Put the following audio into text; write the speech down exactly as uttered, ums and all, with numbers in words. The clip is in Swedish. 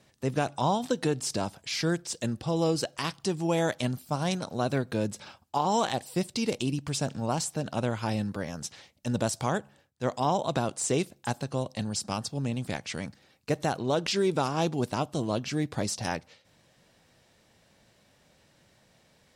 They've got all the good stuff, shirts and polos, activewear and fine leather goods, all at fifty to eighty percent less than other high-end brands. And the best part? They're all about safe, ethical, and responsible manufacturing. Get that luxury vibe without the luxury price tag.